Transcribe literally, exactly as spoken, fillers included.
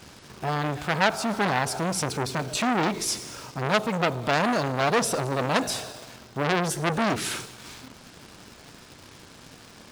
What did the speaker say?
And perhaps you've been asking, since we spent two weeks on nothing but Ben and lettuce and lament, where's the beef?